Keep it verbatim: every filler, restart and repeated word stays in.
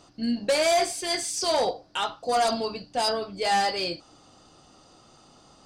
mbese so akora mu bitaro bya leta